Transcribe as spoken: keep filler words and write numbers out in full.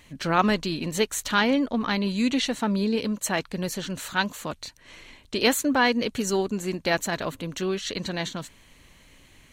Dramedy in sechs Teilen um eine jüdische Familie im zeitgenössischen Frankfurt. Die ersten beiden Episoden sind derzeit auf dem Jewish International